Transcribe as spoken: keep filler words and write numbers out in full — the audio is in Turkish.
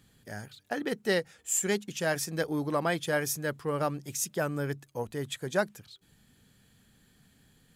yer. Elbette süreç içerisinde, uygulama içerisinde programın eksik yanları ortaya çıkacaktır.